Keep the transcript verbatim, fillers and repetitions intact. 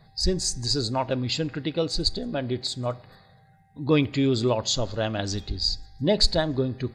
Since this is not a mission critical system and it's not going to use lots of RAM as it is. Next I am going to